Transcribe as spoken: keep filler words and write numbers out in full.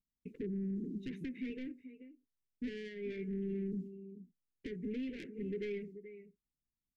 لكن مش أحسن حاجة. ف- يعني طب ليه بقى في البداية؟